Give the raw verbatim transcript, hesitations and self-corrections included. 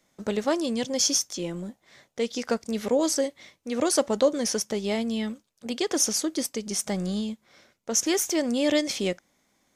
заболевания нервной системы, такие как неврозы, неврозоподобные состояния, вегетососудистые дистонии, последствия нейроинфекции,